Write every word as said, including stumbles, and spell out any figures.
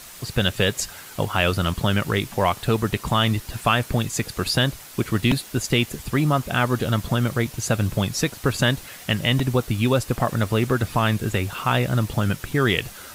benefits. Ohio's unemployment rate for October declined to five point six percent, which reduced the state's three-month average unemployment rate to seven point six percent and ended what the U S Department of Labor defines as a high unemployment period.